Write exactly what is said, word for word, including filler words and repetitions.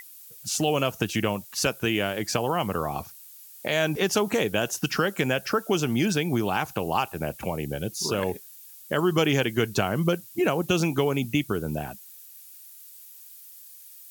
slow enough that you don't set the uh, accelerometer off. And it's okay. That's the trick. And that trick was amusing. We laughed a lot in that twenty minutes. Right. So everybody had a good time. But, you know, it doesn't go any deeper than that.